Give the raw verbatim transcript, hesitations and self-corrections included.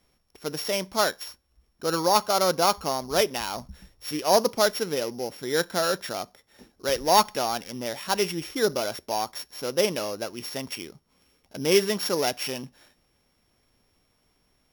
for the same parts. Go to rock auto dot com right now, see all the parts available for your car or truck, write Locked On in their How Did You Hear About Us box so they know that we sent you. Amazing selection.